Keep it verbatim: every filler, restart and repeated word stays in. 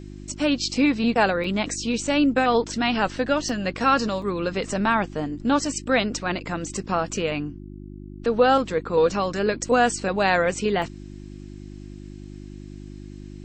Page two View Gallery. Next, Usain Bolt may have forgotten the cardinal rule of it's a marathon, not a sprint when it comes to partying. The world record holder looked worse for wear as he left